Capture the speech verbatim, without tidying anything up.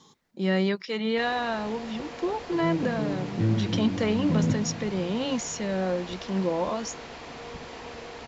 E aí eu queria ouvir um pouco, né, da de quem tem bastante experiência, de quem gosta.